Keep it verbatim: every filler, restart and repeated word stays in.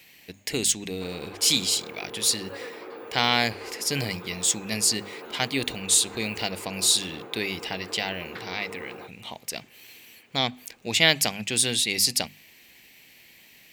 特殊的气息吧，就是他真的很严肃，但是他又同时会用他的方式对他的家人、他爱的人很好，这样。那我现在长就是也是长。